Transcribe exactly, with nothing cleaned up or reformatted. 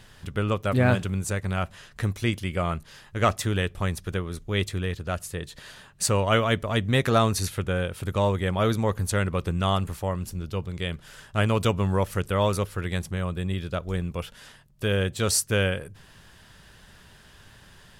to build up that yeah. momentum in the second half, completely gone. I got two late points, but it was way too late at that stage. So I, I, I'd make allowances for the for the Galway game. I was more concerned about the non-performance in the Dublin game. I know Dublin were up for it. They're always up for it against Mayo, and they needed that win. But the just the